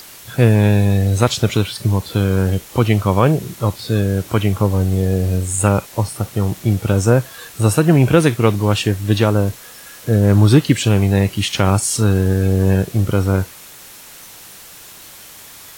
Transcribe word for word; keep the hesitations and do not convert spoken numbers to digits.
Zacznę przede wszystkim od podziękowań, od podziękowań za ostatnią imprezę. Za ostatnią imprezę, która odbyła się w Wydziale Muzyki, przynajmniej na jakiś czas. Imprezę